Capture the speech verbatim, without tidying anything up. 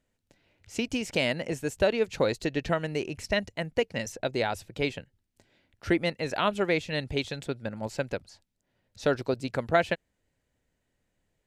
C T scan is the study of choice to determine the extent and thickness of the ossification. Treatment is observation in patients with minimal symptoms. Surgical decompression